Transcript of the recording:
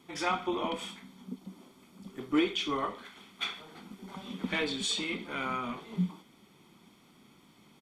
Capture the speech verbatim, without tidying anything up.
Example of a bridge work. As you see, uh,